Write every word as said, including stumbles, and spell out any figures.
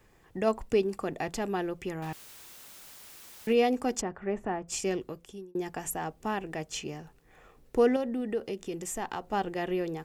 dok piny kod atamalo piero ariyo. Rieny kochakre saa achiel okinyi nyaka saa apar gachiel. Polo dudo e kind saa apar gariyo nyaka